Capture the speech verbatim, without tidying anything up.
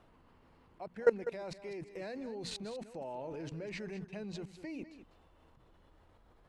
Up here in the Cascades, annual snowfall is measured in tens of feet.